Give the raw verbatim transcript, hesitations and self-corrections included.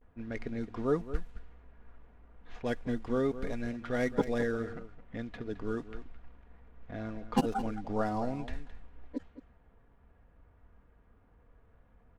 and make a new group. Select new group and then drag the layer into the group, and we'll call this one ground.